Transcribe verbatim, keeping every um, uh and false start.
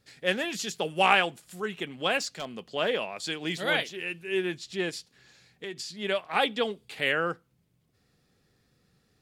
And then it's just the wild freaking West come the playoffs. At least right. when it, it, it's just, it's, you know, I don't care